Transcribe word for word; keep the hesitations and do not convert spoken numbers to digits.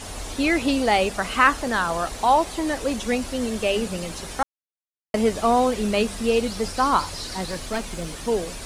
Here he lay for half an hour, alternately drinking and gazing in surprise at his own emaciated visage as reflected in the pool.